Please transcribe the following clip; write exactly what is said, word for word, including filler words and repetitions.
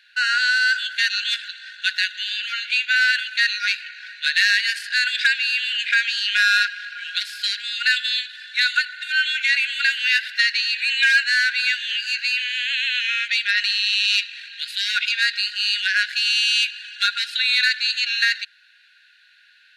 وتكون الجبال كالعهن ولا يسأل حميم حميما يبصرونهم يود المجرم لو يفتدي من عذاب يومئذ ببنيه وصاحبته وأخيه وفصيلته التي